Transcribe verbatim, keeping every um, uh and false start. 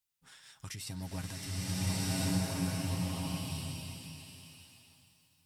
o ci siamo guardati?